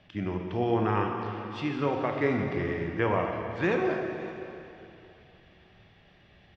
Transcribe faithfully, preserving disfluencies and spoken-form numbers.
きの盗難、静岡県警ではゼロや。